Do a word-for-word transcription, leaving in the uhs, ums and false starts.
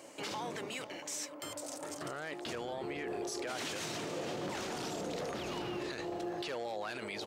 all the mutants. Alright, kill all mutants. Gotcha. Kill all enemies.